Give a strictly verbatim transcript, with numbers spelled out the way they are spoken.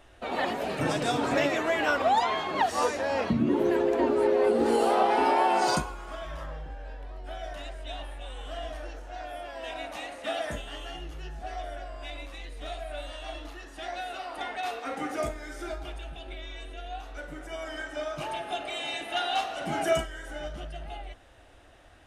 Make it rain on me.